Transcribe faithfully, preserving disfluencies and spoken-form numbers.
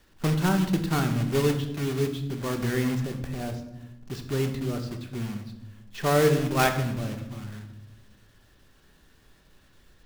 From time to time, a village through which the barbarians had passed displayed to us its ruins, charred and blackened by fire.